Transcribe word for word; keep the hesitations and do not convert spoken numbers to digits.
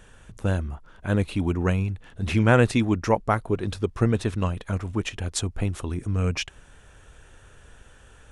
them, anarchy would reign, and humanity would drop backward into the primitive night out of which it had so painfully emerged.